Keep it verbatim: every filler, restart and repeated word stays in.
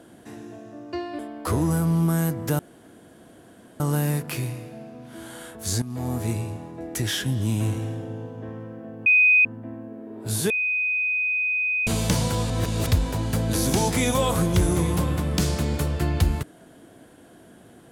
Кулемет далекий в зимовій тишині. Звуки вогню